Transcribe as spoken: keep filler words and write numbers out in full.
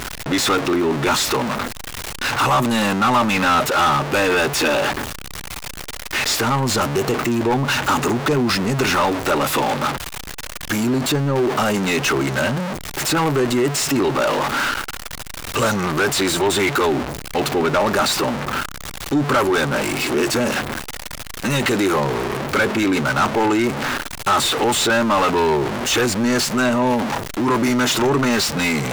vysvetlil Gaston. Hlavne na laminát a pé vé cé. Stál za detektívom a v ruke už nedržal telefón. Pílite ňou aj niečo iné? Chcel vedieť Stilwell. Len veci z vozíkov, odpovedal Gaston. Upravujeme ich, viete? Niekedy ho prepílime na poli a z osem alebo šesť miestného urobíme štvormiestny